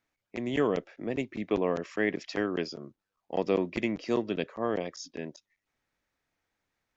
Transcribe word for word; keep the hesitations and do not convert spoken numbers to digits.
In Europe, many people are afraid of terrorism, although getting killed in a car accident